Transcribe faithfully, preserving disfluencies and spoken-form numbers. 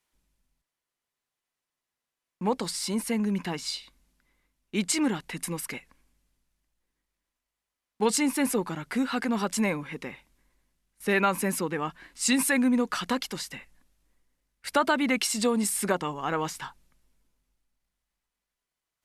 元新選組大使市村哲之助。戊辰戦争から空白のはちねんを経て、西南戦争では新選組の敵として再び歴史上に姿を現した。